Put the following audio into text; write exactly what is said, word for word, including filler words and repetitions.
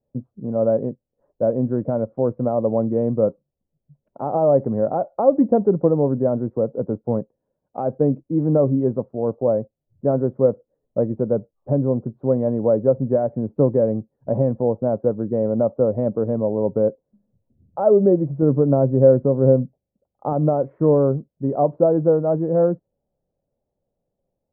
you know, that it, that injury kind of forced him out of the one game, but I, I like him here. I, I would be tempted to put him over DeAndre Swift at this point. I think even though he is a floor play, DeAndre Swift, like you said, that pendulum could swing anyway. Justin Jackson is still getting a handful of snaps every game, enough to hamper him a little bit. I would maybe consider putting Najee Harris over him. I'm not sure the upside is there with Najee Harris.